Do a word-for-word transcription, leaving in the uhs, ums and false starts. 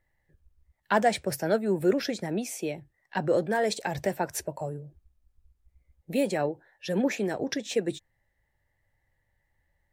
Adaś postanowił wyruszyć na misję, aby odnaleźć artefakt spokoju. Wiedział, że musi nauczyć się być